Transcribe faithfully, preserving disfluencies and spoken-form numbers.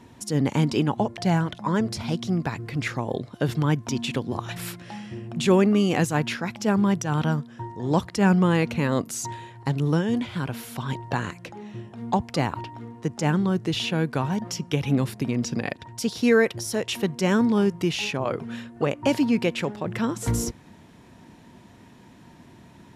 And in Opt Out, I'm taking back control of my digital life. Join me as I track down my data, lock down my accounts, and learn how to fight back. Opt Out, the Download This Show guide to getting off the internet. To hear it, search for Download This Show wherever you get your podcasts